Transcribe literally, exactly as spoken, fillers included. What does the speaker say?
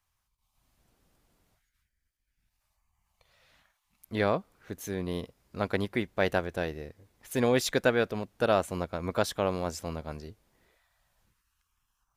いや、普通に、なんか肉いっぱい食べたいで。普通に美味しく食べようと思ったら、そんなか、昔からもマジそんな感じ。